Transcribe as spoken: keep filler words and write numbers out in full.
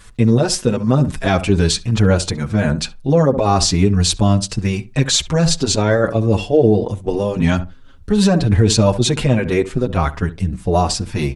In less than a month after this interesting event, Laura Bassi, in response to the expressed desire of the whole of Bologna, presented herself as a candidate for the doctorate in philosophy.